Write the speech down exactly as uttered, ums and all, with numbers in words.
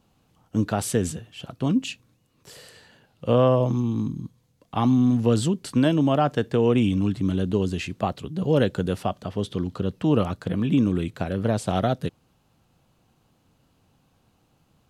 încaseze. Și atunci um, am văzut nenumărate teorii în ultimele douăzeci și patru de ore că de fapt a fost o lucrătură a Kremlinului care vrea să arate